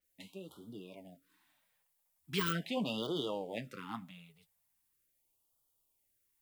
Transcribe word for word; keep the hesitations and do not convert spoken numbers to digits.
e quindi erano bianchi o neri o entrambi.